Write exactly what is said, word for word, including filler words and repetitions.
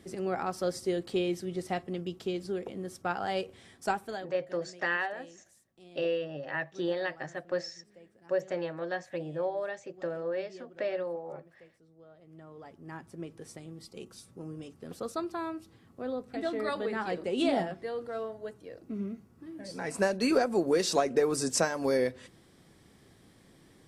And we're also still kids. We just happen to be kids who are in the spotlight. So I feel like de tostadas. Eh, aquí en la casa pues pues teníamos las freidoras y todo eso, pero and know like not to make the same mistakes when we make them. So sometimes we're a little pressured, they'll grow but with not you. Like that. Yeah. yeah, they'll grow with you. Mm-hmm. Nice. Nice. Now, do you ever wish like there was a time where